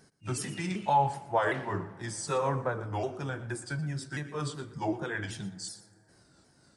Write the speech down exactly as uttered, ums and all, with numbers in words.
The city of Wildwood is served by the local and distant newspapers with local editions.